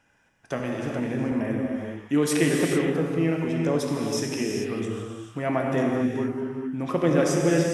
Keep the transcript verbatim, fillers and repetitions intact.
También, eso también es muy melo. Y vos que yo te pregunto aquí una cosita, vos que me dice que sos muy amante del fútbol, ¿nunca pensaste pues,